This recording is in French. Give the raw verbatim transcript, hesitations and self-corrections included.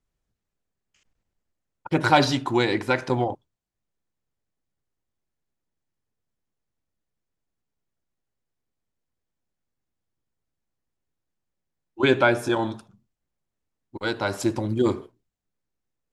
Très tragique, ouais, exactement. Oui, t'as essayé, en- ouais, t'as essayé ton mieux.